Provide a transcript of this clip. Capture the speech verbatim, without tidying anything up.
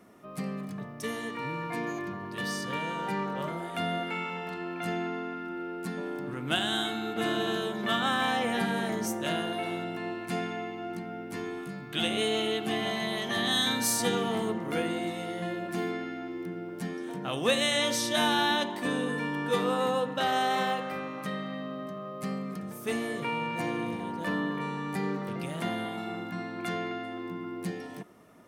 didn't disappoint. Remember my eyes then, gleaming and so brave. I wish I could go back, feel